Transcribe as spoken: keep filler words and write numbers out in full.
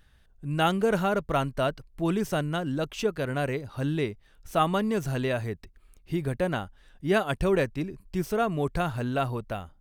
नांगरहार प्रांतात पोलिसांना लक्ष्य करणारे हल्ले सामान्य झाले आहेत, ही घटना या आठवड्यातील तिसरा मोठा हल्ला होता.